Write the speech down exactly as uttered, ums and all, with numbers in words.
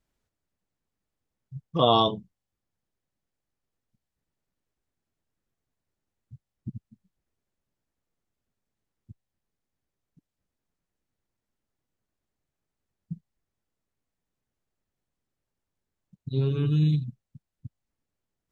ทองอืม